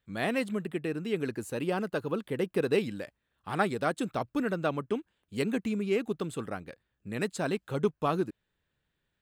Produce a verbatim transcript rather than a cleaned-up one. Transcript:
Management கிட்ட இருந்து எங்களுக்கு சரியான தகவல் கிடைக்கறதே இல்ல, ஆனா ஏதாச்சும் தப்பு நடந்தா மட்டும் எங்க டீமையே குத்தம் சொல்றாங்க, நெனச்சாலே கடுப்பாகுது.